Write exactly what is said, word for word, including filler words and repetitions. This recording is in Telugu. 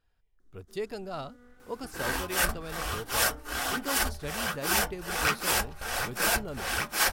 ప్రత్యేకంగా ఒక సౌకర్యవంతమైన సోఫా, ఇంకా ఒక స్టడీ డైనింగ్ టేబుల్ కోసం వెతుకుతున్నాను.